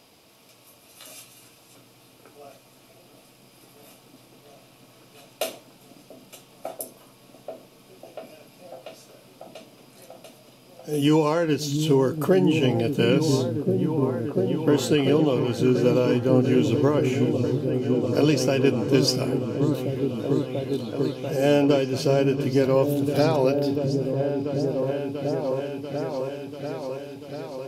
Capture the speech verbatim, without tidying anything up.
You artists who are cringing at this, first thing you'll notice is that I don't use a brush. At least I didn't this time. And I decided to get off the palette